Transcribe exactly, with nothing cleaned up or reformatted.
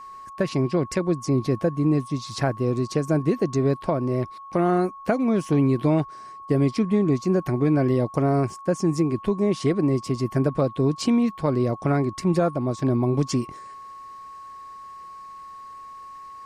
타싱조 태부 진제 다디네 주지 차대를 제산데다 디베 토네 그런 당무수 니동 데메 줍딘 르진다 당변날이야 그런 스타신진기 토겐 셰브네 제지 탄다파도 치미 토리야 그런 게 팀자다 마스네 망부지